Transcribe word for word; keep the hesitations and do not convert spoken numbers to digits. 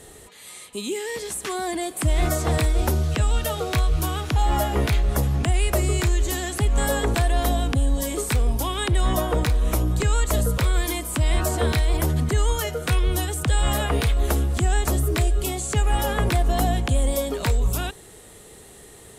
You just want attention, you don't want my heart. Maybe you just hate the thought of me with someone new. You just want attention, do it from the start. You're just making sure I'm never getting over.